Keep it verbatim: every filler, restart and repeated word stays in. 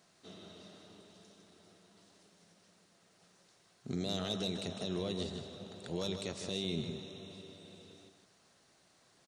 ما عدا الوجه والكفين.